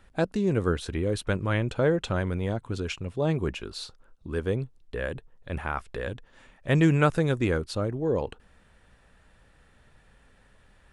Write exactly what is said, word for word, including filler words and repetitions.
At the university, I spent my entire time in the acquisition of languages, living, dead, and half-dead, and knew nothing of the outside world.